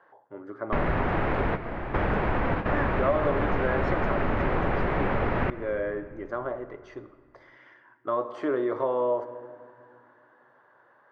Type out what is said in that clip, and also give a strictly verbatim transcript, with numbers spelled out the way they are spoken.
我们就看到了，然后呢，我们一直在现场那个演唱会还得去呢，然后去了以后。